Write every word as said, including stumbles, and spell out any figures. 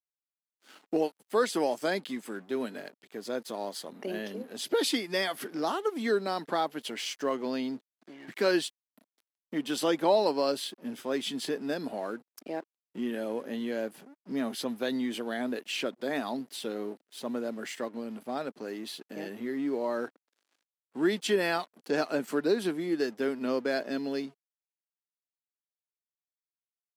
Well, first of all, thank you for doing that, because that's awesome. Thank and you. Especially now, a lot of your nonprofits are struggling yeah. because you're just like all of us, inflation's hitting them hard. Yep. You know, and you have, you know, some venues around that shut down, so some of them are struggling to find a place. And yep. here you are reaching out to help. And for those of you that don't know about Emily,